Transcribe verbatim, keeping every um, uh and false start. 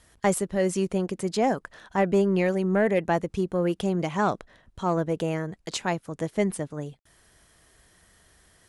"I suppose you think it's a joke, our being nearly murdered by the people we came to help," Paula began, a trifle defensively.